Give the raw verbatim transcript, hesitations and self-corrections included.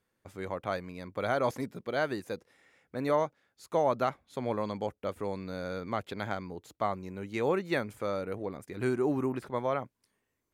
varför vi har tajmingen på det här avsnittet på det här viset. Men ja, skada som håller honom borta från matcherna här mot Spanien och Georgien för Haalands del. Hur orolig ska man vara?